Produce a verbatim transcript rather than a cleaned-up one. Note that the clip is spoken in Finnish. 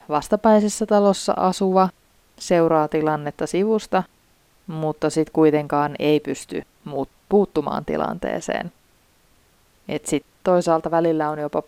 vastapäisessä talossa asuva seuraa tilannetta sivusta, mutta sitten kuitenkaan ei pysty puuttumaan tilanteeseen. Et sit toisaalta välillä on jopa